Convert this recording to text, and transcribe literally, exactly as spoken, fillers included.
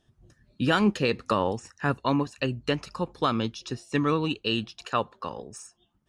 Young Cape gulls have almost identical plumage to similarly aged kelp gulls.